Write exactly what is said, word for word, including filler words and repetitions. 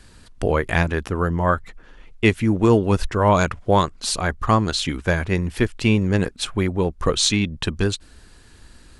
Boy added the remark, "If you will withdraw at once, I promise you that in fifteen minutes we will proceed to business."